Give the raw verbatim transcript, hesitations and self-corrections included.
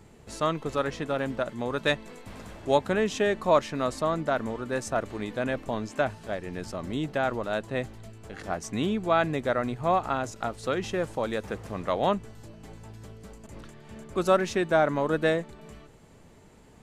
سان گزارشی داریم در مورد واکنش کارشناسان در مورد سربونیدن پانزده غیر نظامی در ولایت غزنی و نگرانی ها از افزایش فعالیت تندروان. گزارش در مورد